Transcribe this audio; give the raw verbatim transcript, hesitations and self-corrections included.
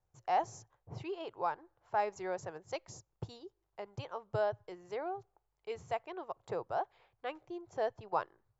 It's S three eight one five zero seven six P and date of birth is zero is second of October nineteen thirty one.